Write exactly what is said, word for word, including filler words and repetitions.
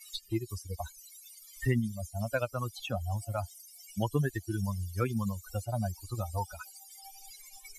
知っているとすれば、天にいますあなた方の父はなおさら、求めてくる者に良いものをくださらないことがあろうか。